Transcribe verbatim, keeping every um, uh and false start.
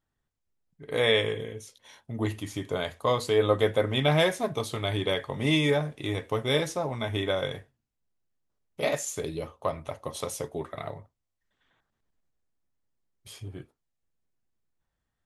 Es un whiskycito en Escocia. Y en lo que terminas esa, entonces una gira de comida. Y después de esa, una gira de, qué sé yo, cuántas cosas se ocurran a uno.